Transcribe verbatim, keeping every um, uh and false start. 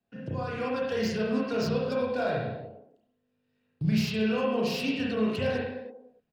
פה היום את ההזדמנות הזאת, רבותיי. מי שלא מושיט את לוקח את